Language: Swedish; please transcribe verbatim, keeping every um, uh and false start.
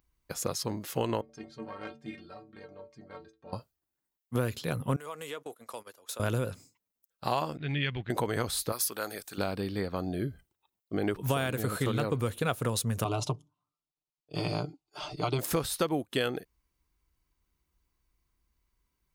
som från någonting som var väldigt illa blev någonting väldigt bra. Verkligen. Och nu har nya boken kommit också, eller hur? Ja, den nya boken kom i höstas och den heter Lär dig leva nu. Vad är det för skillnad på böckerna för de som inte har läst dem? Eh, ja, den första boken